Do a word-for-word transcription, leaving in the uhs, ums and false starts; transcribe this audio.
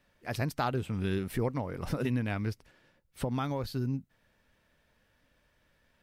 Altså han startede som fjorten-årig eller sådan noget nærmest for mange år siden.